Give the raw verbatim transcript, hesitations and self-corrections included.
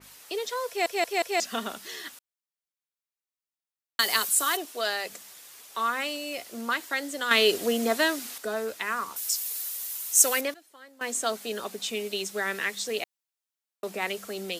in a childcare care, care, care. And outside of work, I, my friends and I, we never go out. So I never find myself in opportunities where I'm actually organically meet